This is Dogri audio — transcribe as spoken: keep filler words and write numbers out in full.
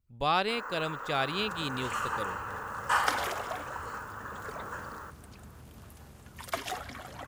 बाह्‌रें कर्मचारियें गी नयुक्त करो